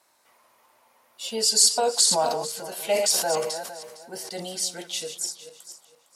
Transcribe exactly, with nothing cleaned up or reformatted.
She is a spokesmodel for the Flex Belt with Denise Richards.